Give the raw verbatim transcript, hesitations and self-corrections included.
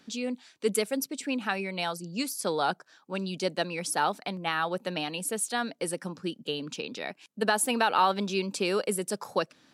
June, the difference between how your nails used to look when you did them yourself and now with the Mani system is a complete game changer. The best thing about Olive and June too is it's a quick